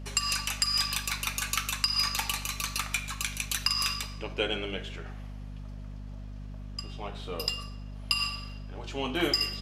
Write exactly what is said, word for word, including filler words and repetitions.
Dump that in the mixture, just like so. And what you want to do